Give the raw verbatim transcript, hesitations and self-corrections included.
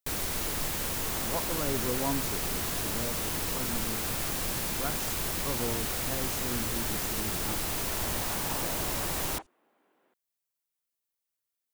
What the labourer wanted was to work at the presently rest of all K C and B B C